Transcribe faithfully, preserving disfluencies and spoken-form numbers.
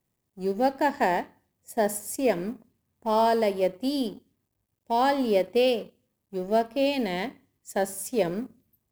युवकः सस्यं पालयति पाल्यते युवकेन सस्यं